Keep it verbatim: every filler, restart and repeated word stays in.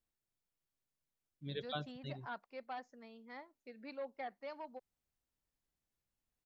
मेरे जो पास चीज नहीं। आपके पास नहीं है फिर भी लोग कहते हैं वो